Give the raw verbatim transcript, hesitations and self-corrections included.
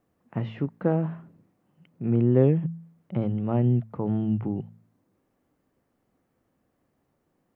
Ashoka, Miller, and Mankombu.